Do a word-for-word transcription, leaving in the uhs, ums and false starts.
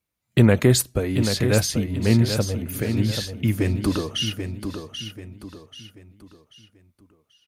En aquest país seràs immensament feliç i venturós.